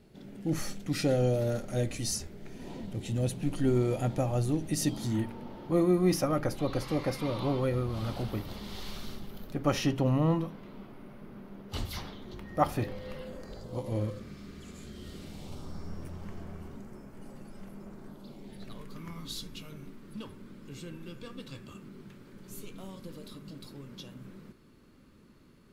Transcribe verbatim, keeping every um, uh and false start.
Ouf, touche à, à la cuisse. Donc il ne reste plus que le, un parazo et c'est plié. Oui, oui, oui, ça va, casse-toi, casse-toi, casse-toi. Oui, oui, oui, on a compris. Fais pas chier ton monde. Parfait. Oh, oh. On recommence, John. Non, je ne le permettrai pas. C'est hors de votre contrôle, John.